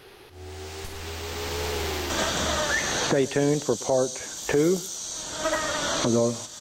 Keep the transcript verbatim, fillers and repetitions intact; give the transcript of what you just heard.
Stay tuned for part two of the